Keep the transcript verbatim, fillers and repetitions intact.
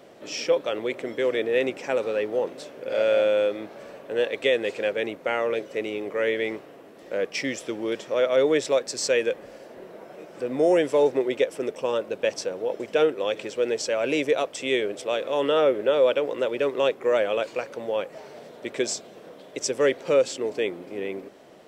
Shotgun, we can build it in any caliber they want. Um, and then, again, they can have any barrel length, any engraving, uh, choose the wood. I, I always like to say that the more involvement we get from the client, the better. What we don't like is when they say, I leave it up to you. It's like, oh no, no, I don't want that. We don't like grey, I like black and white. Because it's a very personal thing. You know,